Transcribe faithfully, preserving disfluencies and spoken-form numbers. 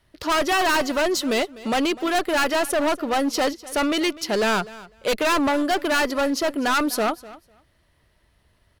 निरौथा राजवंशमे मणिपुरक राजासभक वंशज सम्मिलित छलाह। एकरा मंगग राजवंशक नामसँ